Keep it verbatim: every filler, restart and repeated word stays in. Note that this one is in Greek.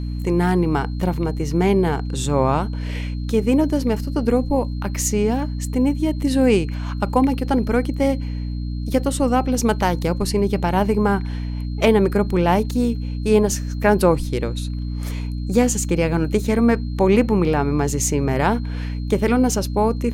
την άνοιμα τραυματισμένα ζώα και δίνοντας με αυτόν τον τρόπο αξία στην ίδια τη ζωή, ακόμα και όταν πρόκειται για τόσο οδά πλασματάκια, όπως είναι για παράδειγμα ένα μικρό πουλάκι ή ένας σκαντζόχυρος. Γεια σας κυρία Γανωτή, χαίρομαι πολύ που μιλάμε μαζί σήμερα και θέλω να σας πω ότι